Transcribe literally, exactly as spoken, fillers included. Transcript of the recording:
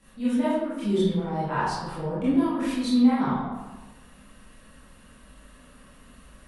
You've never refused me what I have asked before. Do not refuse me now.